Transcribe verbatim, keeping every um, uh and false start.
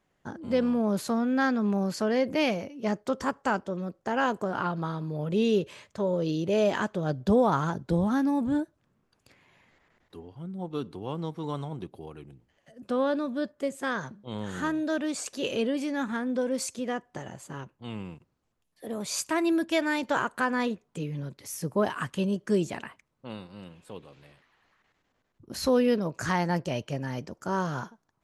あでうん。もうそんなのもうそれでやっと立ったと思ったらこの雨漏り、トイレ、あとはドアドアノブ。ドアノブ、ドアノブがなんで壊れるドアノブってさ、ハの？ンドル式、L 字のハンドル式だったらさ、うん。うん。それを下に向けないと開かないっていうのってすごい開けにくいじゃない。うんうん。そうだね。そういうのを変えなきゃいけないとか、